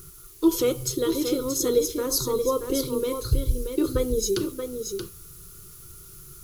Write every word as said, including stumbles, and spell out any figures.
En fait, la en référence fait, à l'espace renvoie au périmètre, périmètre urbanisé. urbanisé.